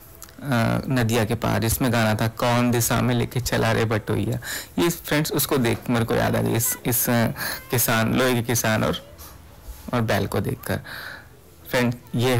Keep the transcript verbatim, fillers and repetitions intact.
नदिया के पार, इसमें गाना था कौन दिशा में लेके चला रे बटोइया। ये फ्रेंड्स उसको देख मेरे को याद आ गई, इस इस किसान, लोहे के किसान और और बैल को देखकर। फ्रेंड ये